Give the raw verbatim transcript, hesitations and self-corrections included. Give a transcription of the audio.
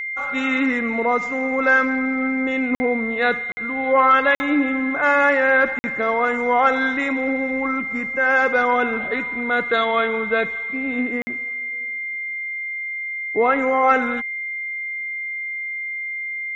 فيهم رسولا منهم يتلو عليهم آياتك ويعلمهم الكتاب والحكمة ويزكيهم ويعلمهم